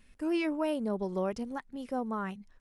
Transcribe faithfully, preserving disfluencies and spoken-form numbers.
Go your way, noble lord, and let me go mine.